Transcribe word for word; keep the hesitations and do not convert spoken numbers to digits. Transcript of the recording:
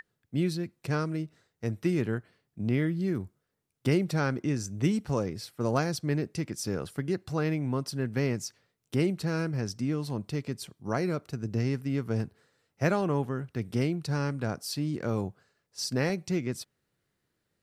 music, comedy, and theater near you. Game Time is the place for the last-minute ticket sales. Forget planning months in advance. Game Time has deals on tickets right up to the day of the event. Head on over to game time dot co. Snag tickets.